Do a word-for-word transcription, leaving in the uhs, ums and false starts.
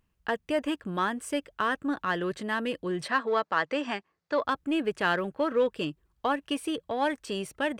अत्यधिक मानसिक आत्म आलोचना में उलझा हुआ पाते हैं तो अपने विचारों को रोकें और किसी और चीज़ पर